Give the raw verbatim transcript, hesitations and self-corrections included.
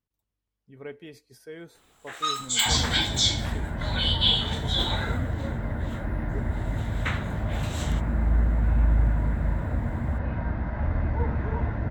Европейский Союз по-прежнему